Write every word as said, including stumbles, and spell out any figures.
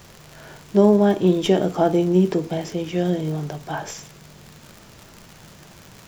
no one injured according to passengers on the bus